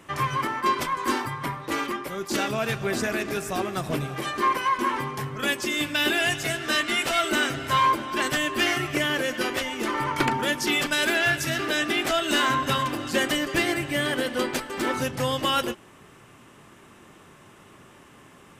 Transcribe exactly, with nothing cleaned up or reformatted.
تو چلاری پوشه ری تو سالو نخونی رچی مرچ منی گلندم جنه برگردم رچی مرچ منی گلندم جنه برگردم مخ تو ماد